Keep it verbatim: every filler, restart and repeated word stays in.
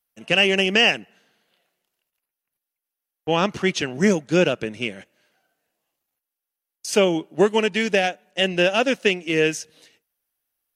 Can I hear an amen? Well, I'm preaching real good up in here. So we're going to do that. And the other thing is,